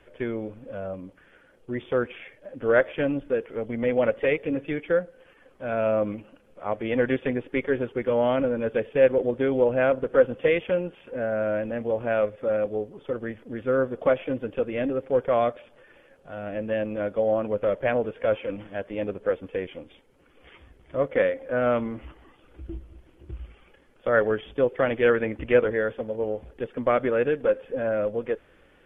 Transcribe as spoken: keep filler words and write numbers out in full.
to um, research directions that we may want to take in the future. Um, I'll be introducing the speakers as we go on, and then, as I said, what we'll do, we'll have the presentations, uh, and then we'll have uh, we'll sort of re reserve the questions until the end of the four talks, uh, and then uh, go on with a panel discussion at the end of the presentations. Okay. Um, sorry, we're still trying to get everything together here, so I'm a little discombobulated, but uh, we'll get